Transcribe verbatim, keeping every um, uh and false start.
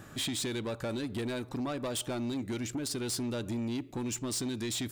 İçişleri Bakanı, Genelkurmay Başkanı'nın görüşme sırasında dinleyip konuşmasını deşifre